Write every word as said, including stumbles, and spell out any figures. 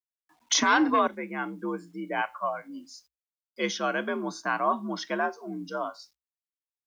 چند بار بگم دزدی در کار نیست؟ اشاره به مستراح مشکل از اونجاست.